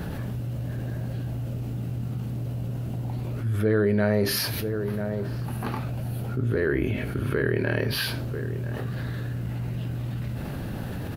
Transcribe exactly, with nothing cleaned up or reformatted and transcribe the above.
Very nice, very nice. Very, very nice, very nice.